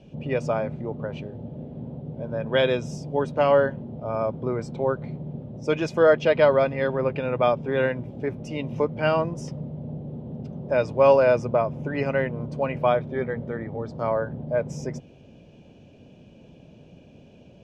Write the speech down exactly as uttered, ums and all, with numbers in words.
P S I of fuel pressure. And then red is horsepower, uh, blue is torque. So just for our checkout run here, we're looking at about three hundred fifteen foot-pounds, as well as about three hundred twenty-five, three hundred thirty horsepower at six.